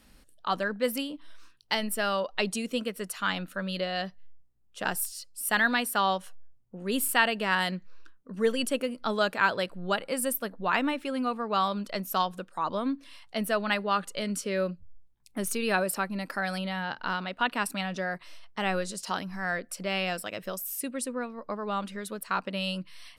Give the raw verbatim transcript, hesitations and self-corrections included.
other busy. And so I do think it's a time for me to just center myself, reset again, really take a, a look at like, what is this? Like, why am I feeling overwhelmed, and solve the problem. And so when I walked into the studio, I was talking to Carolina, uh, my podcast manager, and I was just telling her today, I was like, I feel super, super over- overwhelmed. Here's what's happening.